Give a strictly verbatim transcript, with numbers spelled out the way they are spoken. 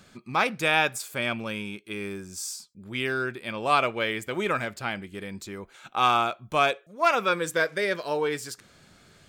My dad's family is weird in a lot of ways that we don't have time to get into. Uh, but one of them is that they have always just